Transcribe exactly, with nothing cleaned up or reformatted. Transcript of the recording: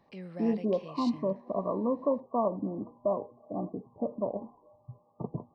Eradication. He is the accomplice of a local thug named Phelps and his pit bull.